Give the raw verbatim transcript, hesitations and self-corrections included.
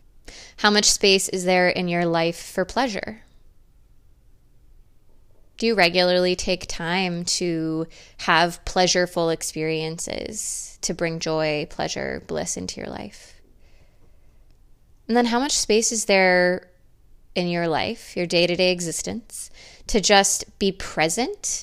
How much space is there in your life for pleasure? Do you regularly take time to have pleasureful experiences, to bring joy, pleasure, bliss into your life? And then how much space is there in your life, your day-to-day existence, to just be present